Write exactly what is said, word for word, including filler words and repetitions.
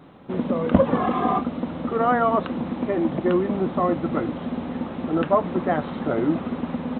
Could I ask Ken to go in the side of the boat and above the gas stove